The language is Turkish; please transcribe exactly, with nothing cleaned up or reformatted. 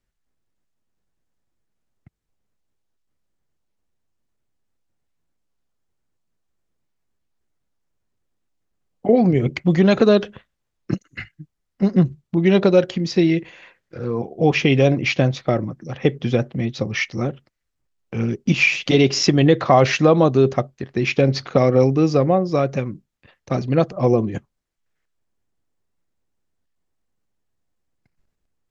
Olmuyor. Bugüne kadar ı-ı, bugüne kadar kimseyi e, o şeyden işten çıkarmadılar. Hep düzeltmeye çalıştılar. E, iş gereksinimini karşılamadığı takdirde işten çıkarıldığı zaman zaten tazminat alamıyor.